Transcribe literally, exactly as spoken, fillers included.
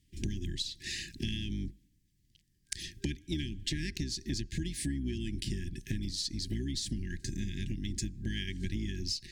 brothers. Um, But, you know, Jack is, is a pretty freewheeling kid, and he's he's very smart. Uh, I don't mean to brag, but he is.